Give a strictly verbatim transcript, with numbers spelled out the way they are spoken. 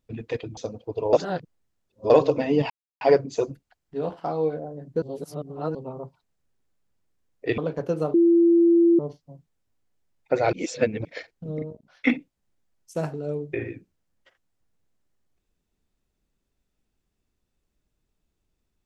اللي بتاكل مثلا خضروات لا خضروات طب ما هي حاجه بنسبة. دي واضحة أوي يعني هتزعل بس أنا عايز أعرفها. بقول لك هتزعل أصلا. ازعل يسألني آه، سهلة أوي.